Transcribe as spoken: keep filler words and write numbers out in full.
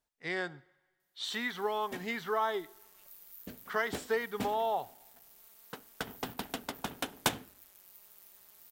and she's wrong and he's right. Christ saved them all.